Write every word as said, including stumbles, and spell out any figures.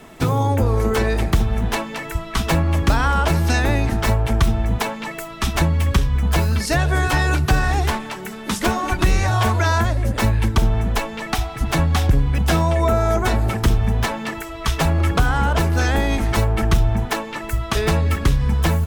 Don't worry about a thing, 'cause every little thing is gonna be alright. But don't worry about a thing. Yeah.